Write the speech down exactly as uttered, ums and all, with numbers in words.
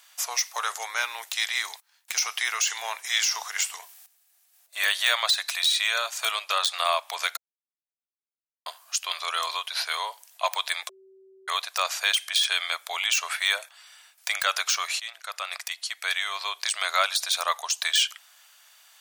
Θος πορευομένου Κυρίου και σωτήρος ημών Ιησού Χριστού. Η Αγία μας Εκκλησία, θέλοντας να αποδεκατεί στον δωρεοδότη Θεό, από την ποιότητα θέσπισε με πολλή σοφία την κατεξοχήν κατανυκτική περίοδο της Μεγάλης Τεσσαρακοστής.